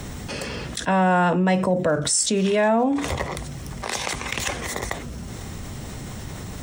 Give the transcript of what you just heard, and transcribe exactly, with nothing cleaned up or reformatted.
uh, Michael Burke Studio.